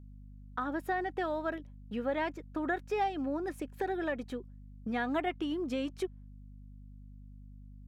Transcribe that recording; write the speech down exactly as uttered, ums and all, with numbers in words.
അവസാനത്തെ ഓവറിൽ യുവരാജ് തുടർച്ചയായി മൂന്ന് സിക്സറുകൾ അടിച്ചു. ഞങ്ങടെ ടീം ജയിച്ചു.